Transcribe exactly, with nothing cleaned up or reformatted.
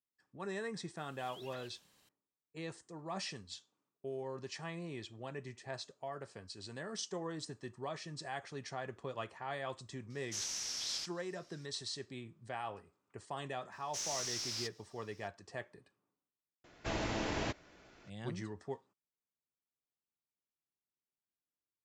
One of the other things he found out was if the Russians or the Chinese wanted to test our defenses, and there are stories that the Russians actually tried to put like high altitude MiGs straight up the Mississippi Valley to find out how far they could get before they got detected. And? Would you report?